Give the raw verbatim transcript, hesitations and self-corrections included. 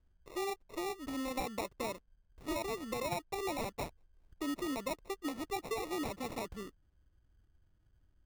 खूप खूप धन्यवाद डॉक्टर. खरंच बरं वाटतं मला आता. तुमची मदत खूप महत्वाची आहे माझ्यासाठी.